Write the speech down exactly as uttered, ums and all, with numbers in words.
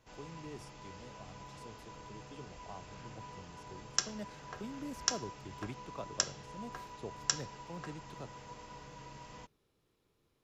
コインベースっていうね、あの仮想通貨取引所もあ持ってるんですけど、そこにねコインベースカードっていうデビットカードがあるんですよね。そうでね、このデビットカード